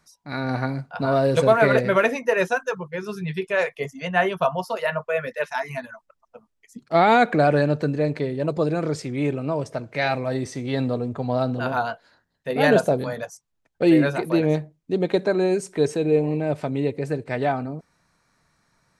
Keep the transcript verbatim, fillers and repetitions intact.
Ajá, no Ajá. vaya a Lo ser cual me, pare- me que... parece interesante porque eso significa que si viene alguien famoso ya no puede meterse a alguien al aeropuerto. Solo porque sí. Ah, claro, ya no tendrían que, ya no podrían recibirlo, ¿no? O estanquearlo ahí, siguiéndolo, incomodándolo. Ajá. Serían Bueno, las está bien. afueras. Serían Oye, las ¿qué- afueras. dime, dime, ¿qué tal es crecer en una familia que es del Callao, ¿no?